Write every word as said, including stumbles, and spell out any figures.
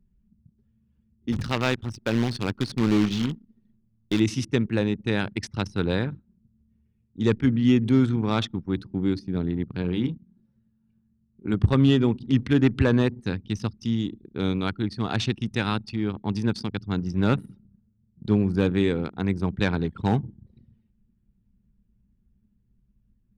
Il travaille principalement sur la cosmologie et les systèmes planétaires extrasolaires. Il a publié deux ouvrages que vous pouvez trouver aussi dans les librairies. Le premier, donc, Il pleut des planètes, qui est sorti euh, dans la collection Hachette Littérature en mille neuf cent quatre-vingt-dix-neuf, dont vous avez euh, un exemplaire à l'écran.